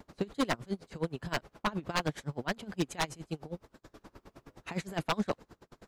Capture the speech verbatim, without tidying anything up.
所以这两分球你看八比八的时候完全可以加一些进攻，还是在防守。